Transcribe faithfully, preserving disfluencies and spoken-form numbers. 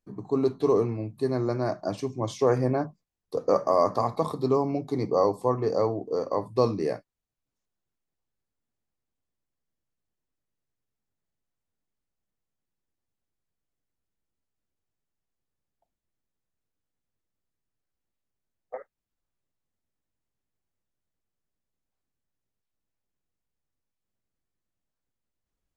بكل الطرق الممكنة اللي أنا أشوف مشروعي هنا، ت- أ- تعتقد اللي هو ممكن يبقى أوفر لي أو أفضل لي يعني؟